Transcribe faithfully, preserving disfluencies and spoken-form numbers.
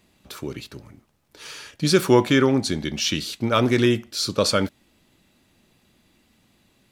Vorrichtungen. Diese Vorkehrungen sind in Schichten angelegt, sodass ein